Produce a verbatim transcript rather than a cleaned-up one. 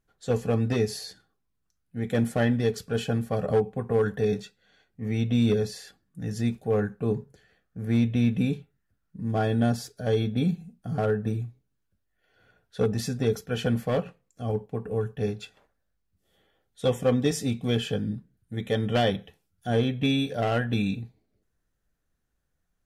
So from this, we can find the expression for output voltage V D S is equal to V D D minus I D R D. So this is the expression for output voltage. So from this equation, we can write I D R D